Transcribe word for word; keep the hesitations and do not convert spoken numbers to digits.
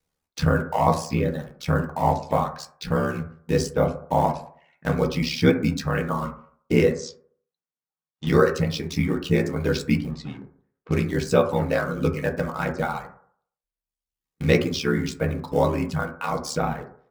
Turn off C N N, turn off Fox, turn this stuff off. And what you should be turning on is your attention to your kids when they're speaking to you, putting your cell phone down and looking at them eye to eye, making sure you're spending quality time outside,